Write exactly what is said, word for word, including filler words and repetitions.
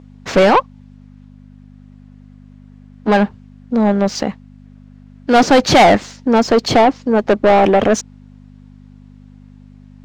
¿Feo? Bueno, no, no sé. No soy chef, no soy chef, no te puedo dar la receta.